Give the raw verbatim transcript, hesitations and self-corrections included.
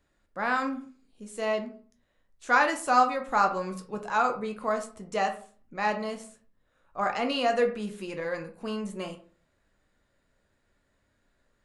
"Brown," he said, "try to solve your problems without recourse to death, madness, or any other beefeater in the Queen's name."